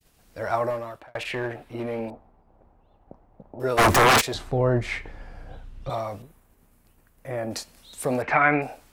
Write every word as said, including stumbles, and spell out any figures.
They're out on our pasture eating really delicious forage. Uh, and from the time